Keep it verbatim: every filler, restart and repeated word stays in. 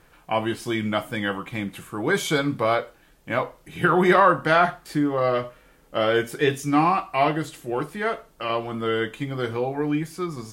Obviously, nothing ever came to fruition, but, you know, here we are back to, uh, uh, it's it's not August fourth yet, uh, when the King of the Hill releases. It's